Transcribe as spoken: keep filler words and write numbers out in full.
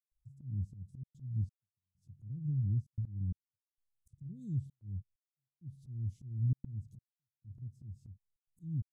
не соответствует действительности. Параграф двести девяносто. Второе условие, отсутствующее в германском процессе, и